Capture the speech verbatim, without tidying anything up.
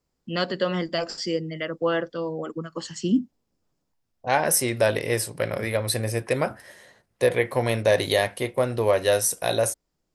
No te tomes el taxi en el aeropuerto o alguna cosa así. Ah, sí, dale, eso. Bueno, digamos en ese tema, te recomendaría que cuando vayas a las